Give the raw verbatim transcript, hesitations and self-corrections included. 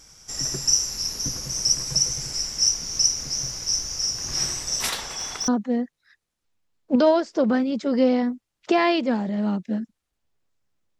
वहाँ पे दोस्त तो बन ही चुके हैं, क्या ही जा रहा है वहाँ पे।